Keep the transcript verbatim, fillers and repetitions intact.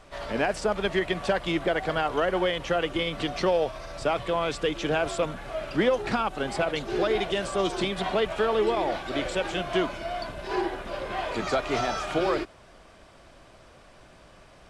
And that's something, if you're Kentucky, you've got to come out right away and try to gain control. South Carolina State should have some real confidence, having played against those teams and played fairly well, with the exception of Duke. Kentucky had four.